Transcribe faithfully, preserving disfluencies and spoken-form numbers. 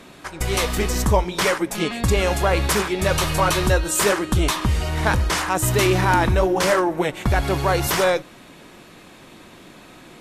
Yeah, bitches call me arrogant. Damn right, till you never find another surrogate. Ha, I stay high, no heroin. Got the right swag.